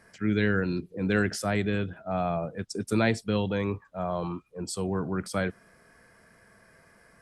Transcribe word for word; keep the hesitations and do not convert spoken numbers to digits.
through there, and and they're excited. Uh, it's it's a nice building, um, and so we're we're excited.